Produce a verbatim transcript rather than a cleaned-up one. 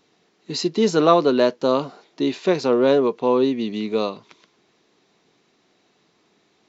if cities allow the latter the effects on rent will probably be bigger